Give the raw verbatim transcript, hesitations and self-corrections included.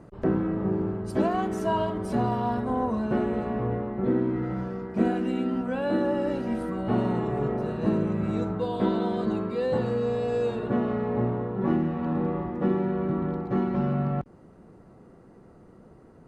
Spend some time away, getting ready for the day you're born again.